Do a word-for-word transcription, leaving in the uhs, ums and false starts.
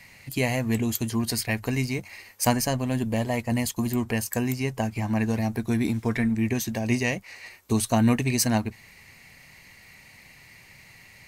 किया है वे लोग उसको जरूर सब्सक्राइब कर लीजिए। साथ ही साथ बोलो जो बेल आइकन है इसको भी जरूर प्रेस कर लीजिए, ताकि हमारे द्वारा यहाँ पे कोई भी इंपॉर्टेंट वीडियो से डाली जाए तो उसका नोटिफिकेशन आपके